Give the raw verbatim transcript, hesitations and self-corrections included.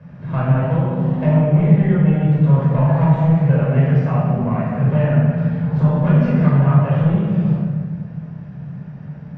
Hi Michael, and we're here mainly to talk about Caution, the latest album by the band. So when is it coming out actually?